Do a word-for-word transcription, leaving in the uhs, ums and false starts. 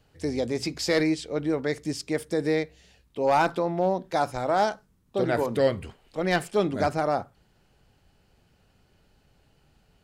Γιατί έτσι ξέρεις ότι ο παίκτης σκέφτεται το άτομο καθαρά τον, τον εαυτόν του. Τον εαυτόν του, ναι. καθαρά.